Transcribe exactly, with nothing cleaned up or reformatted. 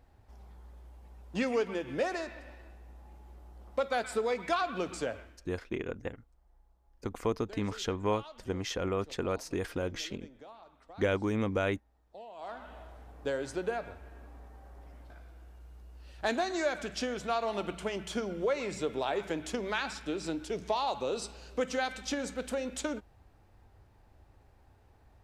You wouldn't admit it, but that's the way God looks at it. הצליח להירדם. תוקפות אותי מחשבות ומשאלות שלא אצליח להגשים. געגועים הבית. There's the devil. And then you have to choose not only between two ways of life and two masters and two fathers, but you have to choose between two